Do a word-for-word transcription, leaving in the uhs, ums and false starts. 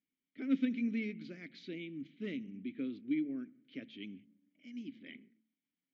kind of thinking the exact same thing because we weren't catching anything.